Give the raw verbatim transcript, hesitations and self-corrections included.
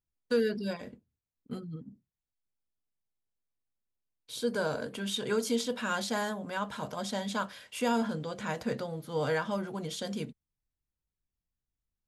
对对对，嗯。是的，就是尤其是爬山，我们要跑到山上，需要有很多抬腿动作。然后，如果你身体